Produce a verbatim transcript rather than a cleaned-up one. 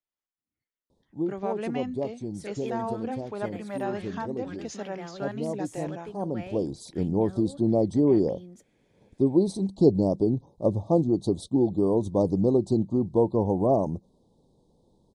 Probablemente esta obra fue la primera de Handel que se realizó en Inglaterra. Commonplace in northeastern Nigeria. The recent kidnapping of hundreds of schoolgirls by the militant group Boko Haram